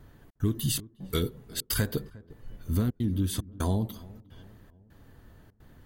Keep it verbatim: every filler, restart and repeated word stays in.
Lotissement E Strette, vingt mille deux cent quarante